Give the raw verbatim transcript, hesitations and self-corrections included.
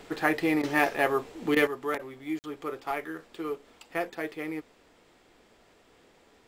titanium hat ever we ever bred. We've usually put a tiger to a het titanium.